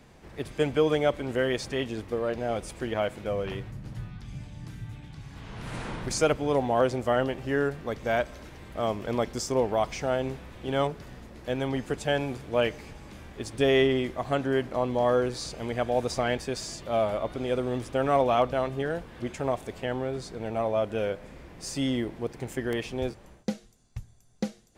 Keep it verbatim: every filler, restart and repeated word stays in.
It's been building up in various stages, but right now it's pretty high fidelity. We set up a little Mars environment here, like that, um, and like this little rock shrine, you know? And then we pretend like it's day one hundred on Mars, and we have all the scientists uh, up in the other rooms. They're not allowed down here. We turn off the cameras, and they're not allowed to see what the configuration is.